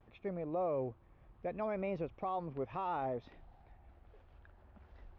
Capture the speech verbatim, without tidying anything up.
extremely low, that normally means there's problems with hives.